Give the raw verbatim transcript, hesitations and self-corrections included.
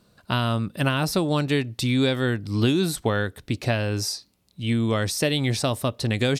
Um, and I also wondered, do you ever lose work because you are setting yourself up to negotiate